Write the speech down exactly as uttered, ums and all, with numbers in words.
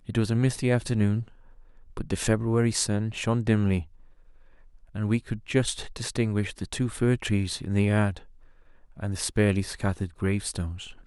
It was a misty afternoon, but the February sun shone dimly, and we could just distinguish the two fir trees in the yard and the sparely scattered gravestones.